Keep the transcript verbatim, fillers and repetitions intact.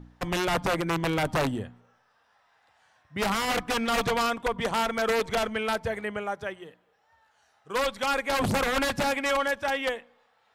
मिलना चाहिए कि नहीं मिलना चाहिए? बिहार के नौजवान को बिहार में रोजगार मिलना चाहिए कि नहीं मिलना चाहिए? रोजगार के अवसर होने चाहिए कि नहीं होने चाहिए?